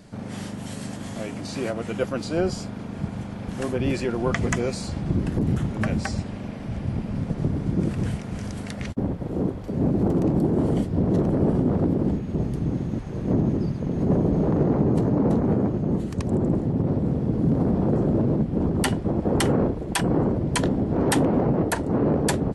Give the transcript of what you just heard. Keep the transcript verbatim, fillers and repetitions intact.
Now you can see how what the difference is. A little bit easier to work with this than this.